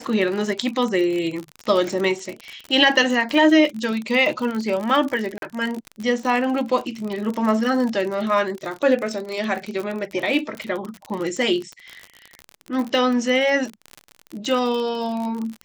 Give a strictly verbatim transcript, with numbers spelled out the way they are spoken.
escogieron los equipos de todo el semestre. Y en la tercera clase yo vi que conocía a un man, pero yo creo que man ya estaba en un grupo y tenía el grupo más grande, entonces no dejaban entrar, pues la persona no iba a dejar que yo me metiera ahí porque era un grupo como de seis. Entonces yo